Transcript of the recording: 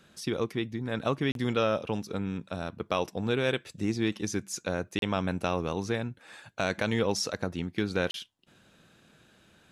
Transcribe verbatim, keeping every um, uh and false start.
die we elke week doen. En elke week doen we dat rond een uh, bepaald onderwerp. Deze week is het uh, thema mentaal welzijn. Uh, kan u als academicus daar